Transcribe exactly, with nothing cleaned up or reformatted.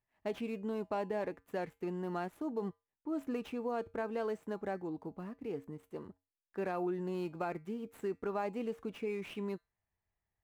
очередной подарок царственным особам, после чего отправлялась на прогулку по окрестностям. Караульные гвардейцы проводили скучающими